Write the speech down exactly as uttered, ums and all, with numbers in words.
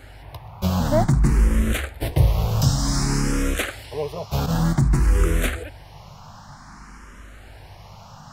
Vamos, vamos.